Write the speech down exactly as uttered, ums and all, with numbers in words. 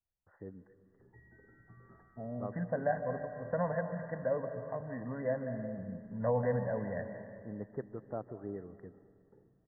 فهمت. وفي طب الفلاح برضه، بس انا ما بحبش الكبده قوي، بس اصحابي بيقولوا لي يعني ان إن هو جامد قوي يعني. ان الكبده بتاعته غير وكده.